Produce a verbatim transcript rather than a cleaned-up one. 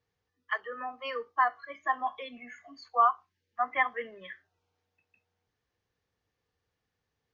a demandé au pape récemment élu François d'intervenir.